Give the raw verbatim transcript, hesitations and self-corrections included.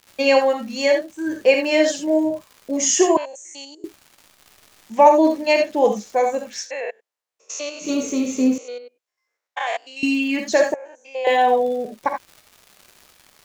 nem é o ambiente, é mesmo o show em si, vale o dinheiro todo, estás a perceber? Sim, sim, sim, sim. sim. Ah, e o Chester é um... Pá,